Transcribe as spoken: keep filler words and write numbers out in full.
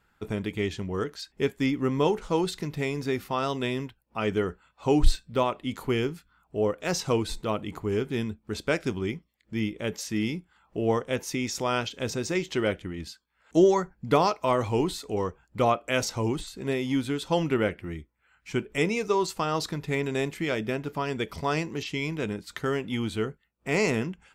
authentication works. If the remote host contains a file named either host.equiv or shost.equiv in, respectively, the etc or etc slash ssh directories, or .rhosts or .shosts in a user's home directory. Should any of those files contain an entry identifying the client machine and its current user, and